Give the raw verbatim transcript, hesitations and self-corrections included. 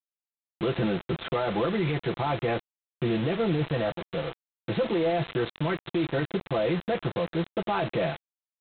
Listen and subscribe wherever you get your podcast so you never miss an episode. Or simply ask your smart speaker to play Spectrafocus, the podcast.